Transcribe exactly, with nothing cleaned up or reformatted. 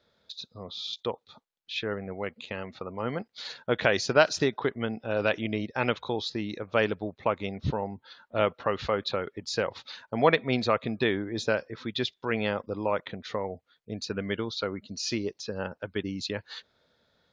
I'll stop sharing the webcam for the moment. Okay, so that's the equipment uh, that you need, and of course the available plugin from uh, Profoto itself. And what it means I can do is that if we just bring out the light control into the middle so we can see it uh, a bit easier.